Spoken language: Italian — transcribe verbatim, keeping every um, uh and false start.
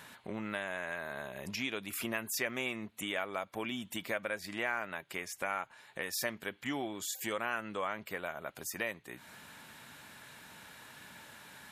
un eh, giro di finanziamenti alla politica brasiliana che sta eh, sempre più sfiorando anche la, la Presidente